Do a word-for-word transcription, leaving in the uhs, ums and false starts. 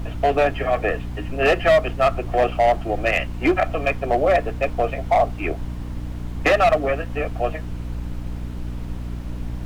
That's all their job is. It's, their job is not to cause harm to a man. You have to make them aware that they're causing harm to you. They're not aware that they're causing